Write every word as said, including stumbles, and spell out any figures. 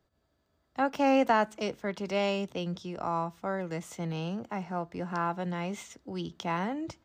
Okay, that's it for today. Thank you all for listening. I hope you have a nice weekend.